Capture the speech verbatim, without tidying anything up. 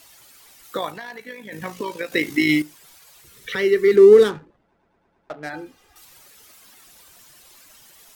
ก่อนหน้านี้ก็ยังเห็นทำตัวปกติดีใครจะไปรู้ล่ะแบบนั้น